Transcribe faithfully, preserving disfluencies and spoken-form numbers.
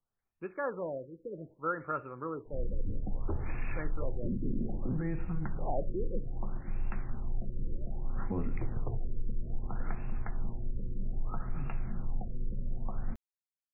This guy's uh, this guy's very impressive. I'm really excited about this. Thanks for all that. Amazing. Oh, absolutely. What?